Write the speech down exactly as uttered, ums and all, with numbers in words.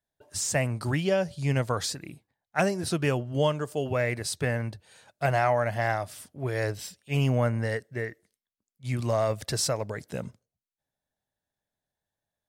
Sangria University. I think this would be a wonderful way to spend an hour and a half with anyone that, that you love to celebrate them.